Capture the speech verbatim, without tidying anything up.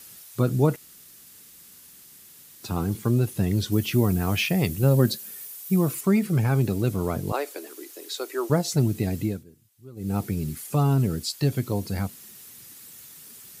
But what time from the things which you are now ashamed? In other words, you are free from having to live a right life and everything. So if you're wrestling with the idea of it really not being any fun, or it's difficult to have